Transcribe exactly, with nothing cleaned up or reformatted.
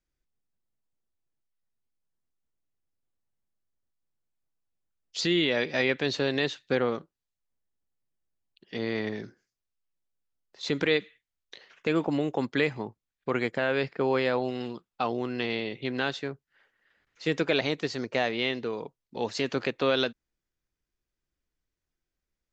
Sí, ha- había pensado en eso, pero eh, siempre tengo como un complejo, porque cada vez que voy a un, a un eh, gimnasio, siento que la gente se me queda viendo, o siento que todas las